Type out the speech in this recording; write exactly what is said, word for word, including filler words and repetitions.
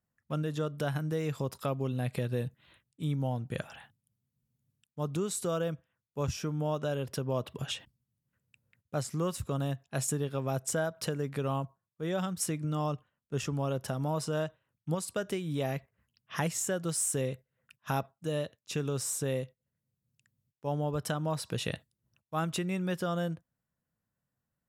و نجات دهنده خود قبول نکرده ایمان بیاره. ما دوست داریم با شما در ارتباط باشیم. پس لطف کنه از طریق واتساپ، تلگرام و یا هم سیگنال به شماره تماس مثبت یک هشتصد و سه هفتصد و چهل و سه با ما به تماس بشه. و همچنین میتونن